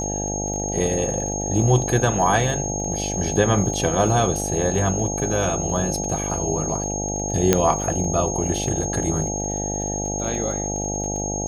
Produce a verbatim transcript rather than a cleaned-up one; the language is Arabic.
آه، ليه مود كده معين، مش مش دايما بتشغلها، بس هي ليها مود كده مميز بتاعها هو لوحده، هي وعبد الحليم بقى وكل الشله الكريمه دي. ايوه ايوه